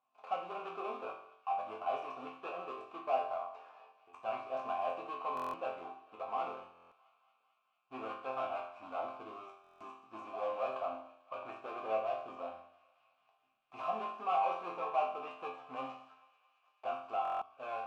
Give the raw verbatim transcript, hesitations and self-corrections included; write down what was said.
Gravierende Gründe. Aber die Reise ist noch nicht beendet, es geht weiter. Jetzt sage ich erstmal herzlich willkommen im Interview. Lieber Manuel. Lieber Stefan, herzlichen Dank für dieses, diesen Warm Welcome. Freut mich sehr, wieder dabei zu sein. Wir haben letztes Mal ausführlich darüber berichtet, Mensch, ganz klar, äh,